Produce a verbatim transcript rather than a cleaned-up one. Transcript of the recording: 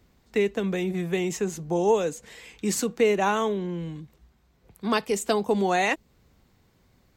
ter também vivências boas e superar um, uma questão como essa.